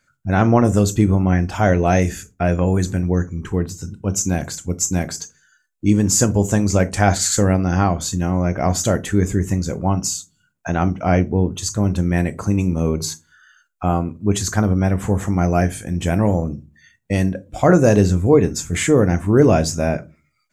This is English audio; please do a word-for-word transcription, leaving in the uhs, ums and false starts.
And I'm one of those people my entire life. I've always been working towards the, what's next, what's next. Even simple things like tasks around the house, you know, like I'll start two or three things at once, and I'm, I will just go into manic cleaning modes, um, which is kind of a metaphor for my life in general. And, and part of that is avoidance for sure. And I've realized that.